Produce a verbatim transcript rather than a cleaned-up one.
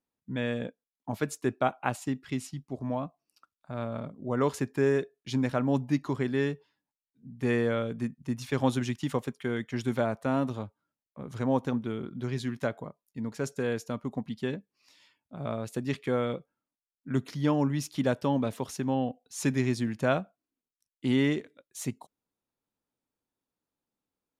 mais en fait, c'était pas assez précis pour moi. Heu, ou alors c'était généralement décorrélé des, heu, des des différents objectifs en fait que que je devais atteindre, heu, vraiment en termes de de résultats, quoi. Et donc ça, c'était c'était un peu compliqué. Heu, c'est-à-dire que le client, lui, ce qu'il attend, bah, forcément, c'est des résultats et c'est